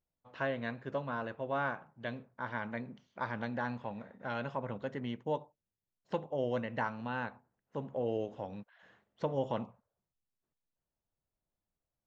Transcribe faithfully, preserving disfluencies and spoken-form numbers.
ถ้าอย่างนั้นคือต้องมาเลยเพราะว่าดังอาหารดังอาหารดังๆของเอ่อนครปฐมก็จะมีพวกส้มโอเนี่ยดังมากส้มโอของส้มโอของ